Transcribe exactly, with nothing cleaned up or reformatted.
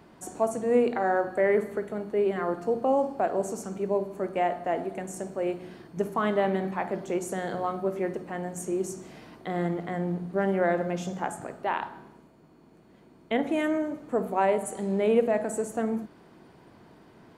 Possibilities are very frequently in our tuple, but also some people forget that you can simply define them in package.json along with your dependencies and, and run your automation task like that. N P M provides a native ecosystem.